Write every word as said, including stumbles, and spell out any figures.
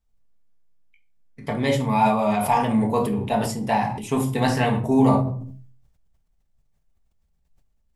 طب ماشي، ما هو فعلا مقاتل وبتاع، بس انت شفت مثلا كورة